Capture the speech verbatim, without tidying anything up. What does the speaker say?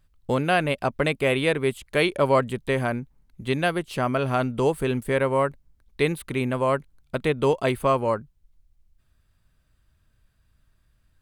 ਉਨ੍ਹਾਂ ਨੇ ਆਪਣੇ ਕੈਰੀਅਰ ਵਿੱਚ ਕਈ ਅਵਾਰਡ ਜਿੱਤੇ ਹਨ, ਜਿਨ੍ਹਾਂ ਵਿੱਚ ਸ਼ਾਮਲ ਹਨ ਦੋ ਫਿਲਮਫੇਅਰ ਅਵਾਰਡ, ਤਿੰਨ ਸਕ੍ਰੀਨ ਅਵਾਰਡ ਅਤੇ ਦੋ ਆਈਫਾ ਅਵਾਰਡ।